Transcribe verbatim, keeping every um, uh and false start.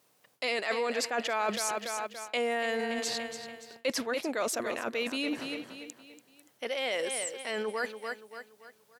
And everyone just got jobs. And it's working girl summer now, baby. It is. And work, work, work, work.